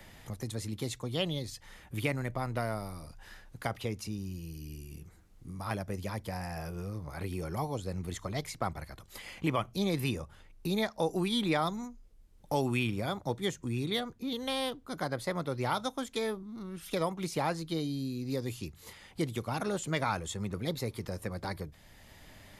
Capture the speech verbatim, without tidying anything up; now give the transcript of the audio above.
Αυτές τις βασιλικές οικογένειες βγαίνουν πάντα κάποια έτσι άλλα παιδιάκια, αργιολόγος, δεν βρίσκω λέξη, πάμε παρακάτω. Λοιπόν, είναι δύο. Είναι ο Βίλιαμ, ο Βίλιαμ, ο οποίος Βίλιαμ είναι κατά ψέματα ο διάδοχος και σχεδόν πλησιάζει και η διαδοχή. Γιατί και ο Κάρλος μεγάλωσε, μην το βλέπεις, έχει και τα θεματάκια